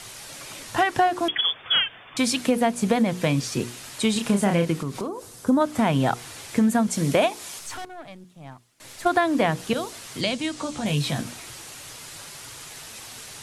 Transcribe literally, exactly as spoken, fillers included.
팔팔공 주식회사 지벤에프엔씨, 주식회사 레드구구, 금호타이어, 금성침대, 천호앤케어, 초당대학교, 레뷰코퍼레이션.